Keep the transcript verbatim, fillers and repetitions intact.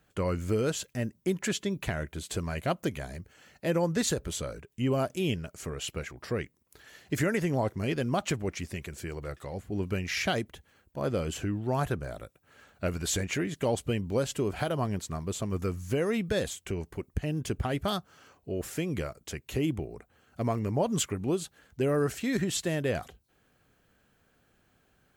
diverse and interesting characters to make up the game, and on this episode, you are in for a special treat. If you're anything like me, then much of what you think and feel about golf will have been shaped by those who write about it. Over the centuries, golf's been blessed to have had among its number some of the very best to have put pen to paper or finger to keyboard. Among the modern scribblers, there are a few who stand out.